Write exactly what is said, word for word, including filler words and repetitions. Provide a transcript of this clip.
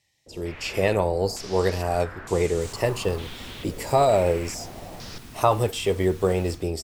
Three channels, we're going to have greater attention because how much of your brain is being